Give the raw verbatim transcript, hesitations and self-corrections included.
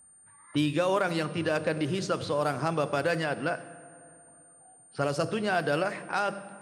Tiga orang yang tidak akan dihisab seorang hamba padanya adalah, salah satunya adalah